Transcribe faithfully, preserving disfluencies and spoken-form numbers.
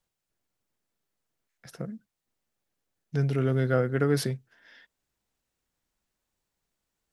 Está bien. Dentro de lo que cabe, creo que sí.